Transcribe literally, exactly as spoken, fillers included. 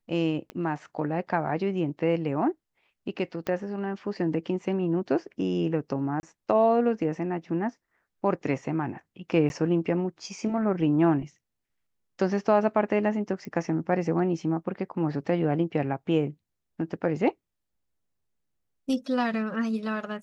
eh, más cola de caballo y diente de león, y que tú te haces una infusión de quince minutos y lo tomas todos los días en ayunas por tres semanas, y que eso limpia muchísimo los riñones. Entonces toda esa parte de la desintoxicación me parece buenísima porque como eso te ayuda a limpiar la piel, ¿no te parece? Sí, claro, ay, la verdad